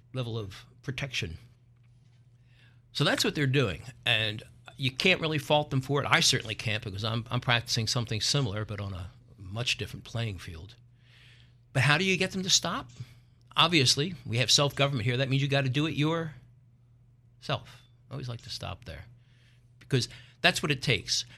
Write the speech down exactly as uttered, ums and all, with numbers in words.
level of protection. So that's what they're doing, and you can't really fault them for it. I certainly can't, because I'm I'm practicing something similar, but on a much different playing field. But how do you get them to stop? Obviously, we have self-government here. That means you got to do it yourself. I always like to stop there, because that's what it takes.